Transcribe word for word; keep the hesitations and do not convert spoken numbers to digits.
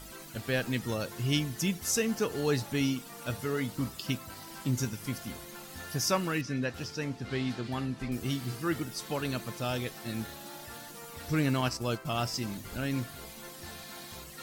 about Nibbler. He did seem to always be a very good kick into the fifty. For some reason, that just seemed to be the one thing. He was very good at spotting up a target and putting a nice low pass in. I mean,